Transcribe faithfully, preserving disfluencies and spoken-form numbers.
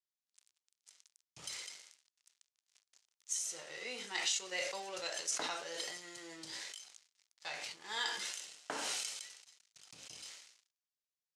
So make sure that all of it is covered in coconut.